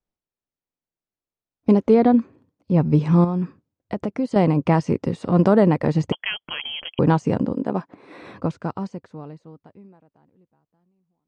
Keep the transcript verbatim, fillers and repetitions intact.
Minä tiedän ja vihaan, että kyseinen käsitys on todennäköisesti kuin asiantunteva, koska aseksuaalisuutta ymmärretään ylipäätään niin huonosti.